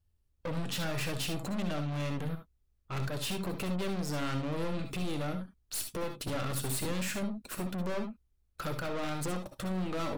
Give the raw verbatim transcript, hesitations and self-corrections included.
Omu kyasha ky'ikumi na mwenda akakiiko k'ebyemizaano y'omupiira sport ya association football kakabanza kutunga